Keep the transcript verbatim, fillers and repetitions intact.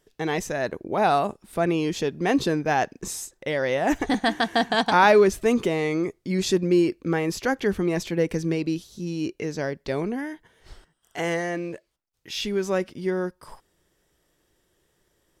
And I said, well, funny you should mention that area. I was thinking you should meet my instructor from yesterday because maybe he is our donor. And she was like, you're cr-